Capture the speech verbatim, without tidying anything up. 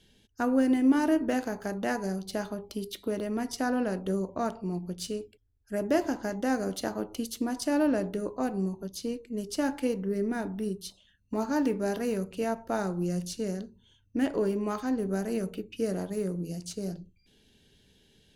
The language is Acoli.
Awene ma Rebecca Kadaga ochako tich kwede machalo ladoo ot moko cik. Rebecca Kadaga ochako tich machalo ladoo ot moko cik ni chake e dwe ma abich mwaka aluf ariyo ki apar wi achiel me oi mwaka aluf ariyo ki piero ariyo wi achiel.